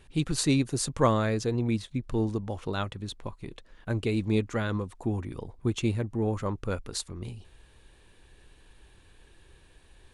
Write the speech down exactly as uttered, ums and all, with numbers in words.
He perceived the surprise and immediately pulled the bottle out of his pocket and gave me a dram of cordial, which he had brought on purpose for me.